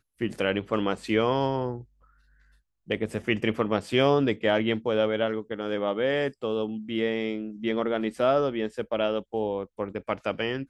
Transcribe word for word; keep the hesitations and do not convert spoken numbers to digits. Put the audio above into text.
filtrar información, de que se filtre información, de que alguien pueda ver algo que no deba ver, todo bien, bien organizado, bien separado por, por departamento.